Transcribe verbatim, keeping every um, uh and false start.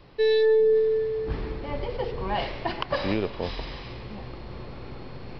Yeah, this is great. Beautiful.